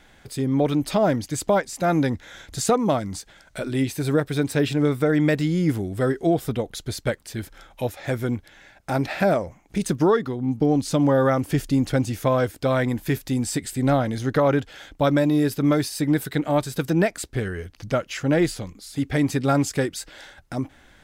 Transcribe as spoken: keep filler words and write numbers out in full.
In modern times, despite standing, to some minds at least, as a representation of a very medieval, very orthodox perspective of heaven and hell. Peter Bruegel, born somewhere around fifteen twenty-five, dying in fifteen sixty-nine, is regarded by many as the most significant artist of the next period, the Dutch Renaissance. He painted landscapes and